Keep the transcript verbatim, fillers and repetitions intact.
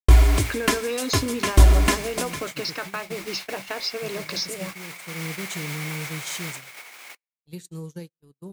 Clorobeo es similar a Mortadelo porque es capaz de disfrazarse de lo que sea. Лишь на лужайке у дома